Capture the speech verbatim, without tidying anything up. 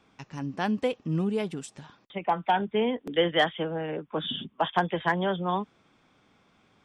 La cantante Núria Justa. Soy cantante desde hace pues bastantes años, ¿no?